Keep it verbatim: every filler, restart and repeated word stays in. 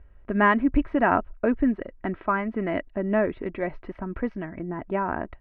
The man who picks it up opens it and finds in it a note addressed to some prisoner in that yard.